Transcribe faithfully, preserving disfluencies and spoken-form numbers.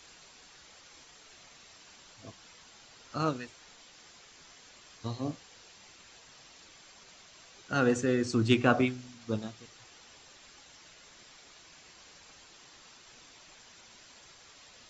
हाँ वैसे, हाँ हाँ। हाँ वैसे सूजी का भी बनाते हैं।